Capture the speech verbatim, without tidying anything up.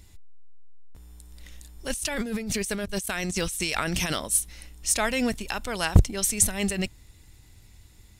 Let's start moving through some of the signs you'll see on kennels. Starting with the upper left, you'll see signs indicating